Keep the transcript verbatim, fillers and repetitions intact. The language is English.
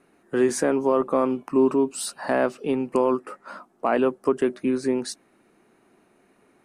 Recent work on blueroops have involved pilot projects using